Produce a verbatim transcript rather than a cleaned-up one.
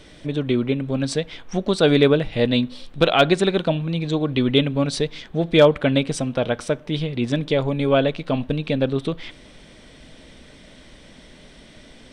में जो dividend bonus है वो कुछ अवेलेबल है नहीं, पर आगे चलकर कंपनी की जो डिविडेंड बोनस है वो पे आउट करने की क्षमता रख सकती है। रीज़न क्या होने वाला है कि कंपनी के अंदर दोस्तों